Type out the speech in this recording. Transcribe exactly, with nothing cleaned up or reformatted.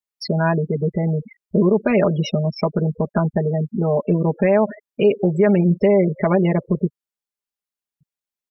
nazionali che dei temi europei. Oggi c'è uno sciopero importante a livello europeo e ovviamente il Cavaliere ha potuto